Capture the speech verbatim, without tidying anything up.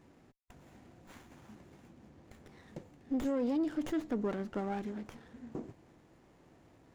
Джой, я не хочу с тобой разговаривать.